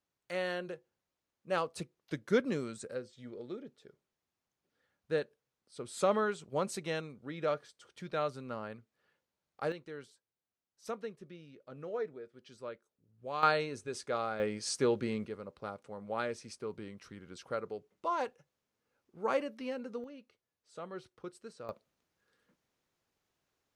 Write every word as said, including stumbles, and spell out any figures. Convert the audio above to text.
And now to the good news, as you alluded to, that so Summers, once again, Redux two thousand nine, I think there's something to be annoyed with, which is like, why is this guy still being given a platform? Why is he still being treated as credible? But right at the end of the week, Summers puts this up.